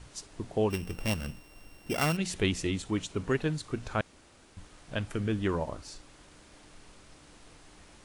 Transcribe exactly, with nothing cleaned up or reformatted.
according to Pennant, the only species which the Britons could take and familiarise.